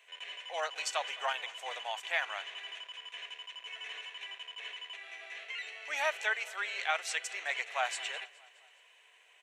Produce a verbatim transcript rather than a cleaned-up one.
Or at least I'll be grinding for them off camera. We have thirty-three out of sixty Mega Class chip.